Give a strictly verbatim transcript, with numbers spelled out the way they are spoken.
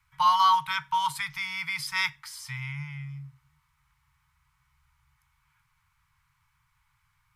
Palaute positiiviseksi.